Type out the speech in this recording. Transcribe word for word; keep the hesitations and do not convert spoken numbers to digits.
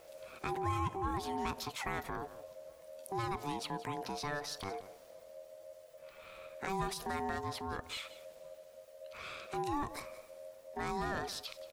And where it wasn't meant to travel, none of these will bring disaster. I lost my mother's watch. And look, my last.